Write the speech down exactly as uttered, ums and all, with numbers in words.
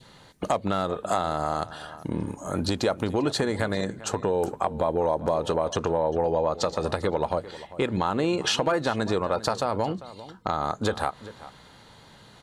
আপনার যেটি আপনি বলেছেন এখানে ছোট আব্বা বড় আব্বা বা ছোট বাবা বড় বাবা চাচা যেটাকে বলা হয়, এর মানে সবাই জানে যে ওনারা চাচা এবং জেঠা।